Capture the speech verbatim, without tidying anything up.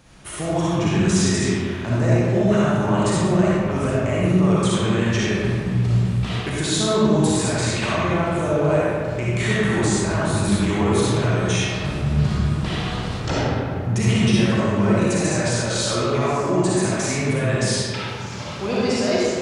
four hundred in the city, and they all have right of way over any boats when in a journey. If the snow water taxi can't get out of their way, it could cost thousands of euros of damage. Dick and Jen are ready to test a solar bath water taxi in Venice. Where is this?